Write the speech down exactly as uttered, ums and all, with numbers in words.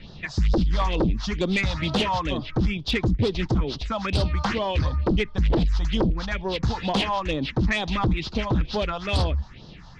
Y'allin', Jigga Man be ballin'. These chicks pigeon toed, some of them be crawlin'. Get the best of you whenever I put my all in. Have mommies calling for the Lord.